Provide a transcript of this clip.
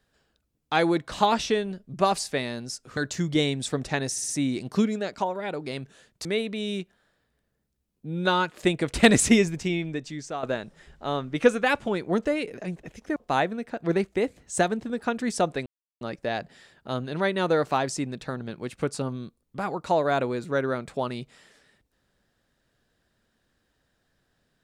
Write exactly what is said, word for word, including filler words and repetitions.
I would caution Buffs fans who are two games from Tennessee, including that Colorado game, to maybe not think of Tennessee as the team that you saw then. Um, because at that point, weren't they, I think they were five in the, were they fifth, seventh in the country? Something like that. Um, and right now they're a five seed in the tournament, which puts them about where Colorado is, right around twenty.